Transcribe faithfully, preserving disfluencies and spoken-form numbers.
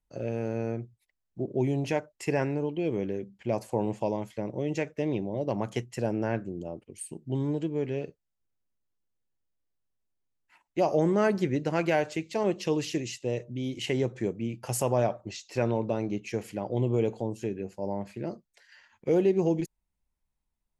Ee, Bu oyuncak trenler oluyor böyle platformu falan filan. Oyuncak demeyeyim ona da maket trenler diyeyim daha doğrusu. Bunları böyle ya onlar gibi daha gerçekçi ama çalışır işte bir şey yapıyor. Bir kasaba yapmış. Tren oradan geçiyor filan. Onu böyle kontrol ediyor falan filan. Öyle bir hobi.